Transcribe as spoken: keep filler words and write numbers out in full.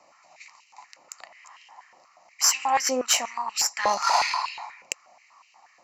Все вроде ничего, устал.